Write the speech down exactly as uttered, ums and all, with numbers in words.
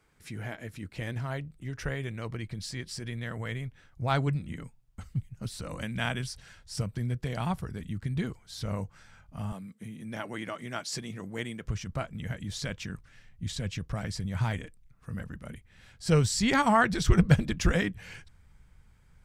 If you ha if you can hide your trade and nobody can see it sitting there waiting, why wouldn't you? you know, so and that is something that they offer that you can do. So um, in that way, you don't you're not sitting here waiting to push a button. You ha you set your you set your price and you hide it from everybody. So see how hard this would have been to trade.